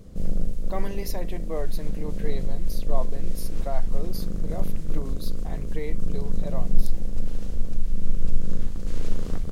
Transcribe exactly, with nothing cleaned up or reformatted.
Commonly sighted birds include ravens, robins, grackles, ruffed grouse, and great blue herons.